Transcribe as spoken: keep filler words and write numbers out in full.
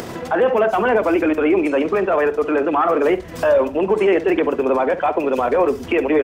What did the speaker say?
அதே போல தமிழக பள்ளிக்கல்வித்துறையும் இந்த இன்ஃபுளுன்சா வைரஸ் தொற்றிலிருந்து மாணவர்களை முன்கூட்டியே எச்சரிக்கைப்படுத்தும் விதமாக காக்கும் விதமாக ஒரு முக்கிய முடிவு